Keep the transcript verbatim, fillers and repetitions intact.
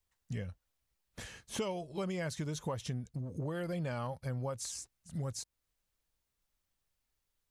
Yeah. So let me ask you this question. Where are they now, and what's what's